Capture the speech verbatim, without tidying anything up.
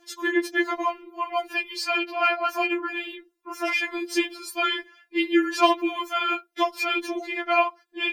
Squid speak upon one thing you said, I find it really refreshing. It seems as though in your example of a doctor talking about